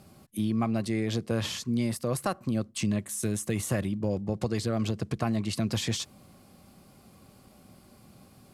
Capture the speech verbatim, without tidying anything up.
I mam nadzieję, że też nie jest to ostatni odcinek z, z tej serii, bo, bo podejrzewam, że te pytania gdzieś tam też jeszcze